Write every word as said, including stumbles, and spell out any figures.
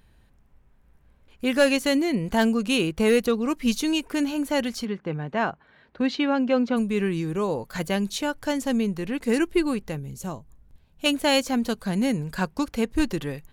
일각에서는 당국이 대외적으로 비중이 큰 행사를 치를 때마다 도시환경 정비를 이유로 가장 취약한 서민들을 괴롭히고 있다면서 행사에 참석하는 각국 대표들을